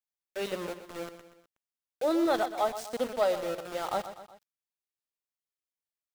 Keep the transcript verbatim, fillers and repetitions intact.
Öyle mutluyum. Onları açtırıp bayılıyorum ya.